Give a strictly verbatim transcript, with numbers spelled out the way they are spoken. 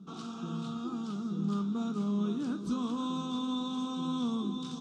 من برای تو